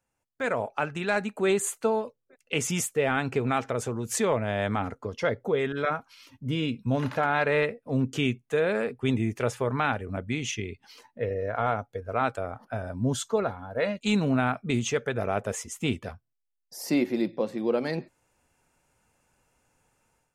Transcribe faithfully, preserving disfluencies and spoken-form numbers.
Però al di là di questo esiste anche un'altra soluzione, Marco, cioè quella di montare un kit, quindi di trasformare una bici eh, a pedalata eh, muscolare in una bici a pedalata assistita. Sì, Filippo, sicuramente